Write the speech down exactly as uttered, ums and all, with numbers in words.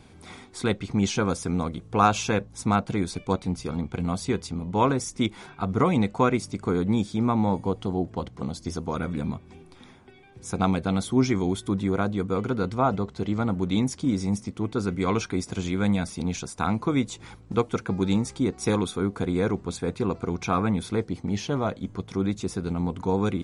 Slepih miševa se mnogi plaše, smatraju se potencijalnim prenosiocima bolesti, a brojne koristi koje od njih imamo gotovo u potpunosti zaboravljamo. Sa nama je danas uživo u studiju Radio Beograda dva doktor Ivana Budinski iz Instituta za biološka istraživanja Siniša Stanković. Doktorka Budinski je celu svoju karijeru posvetila proučavanju slepih miševa i potrudit će se da nam odgovori